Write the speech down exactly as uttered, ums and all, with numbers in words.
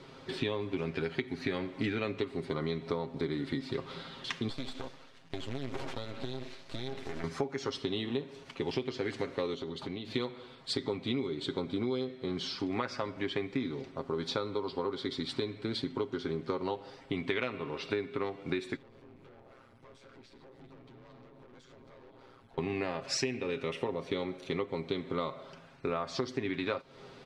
durante la ejecución y durante el funcionamiento del edificio. Insisto, es muy importante que el enfoque sostenible que vosotros habéis marcado desde vuestro inicio se continúe y se continúe en su más amplio sentido, aprovechando los valores existentes y propios del entorno, integrándolos dentro de este con una senda de transformación que no contempla la sostenibilidad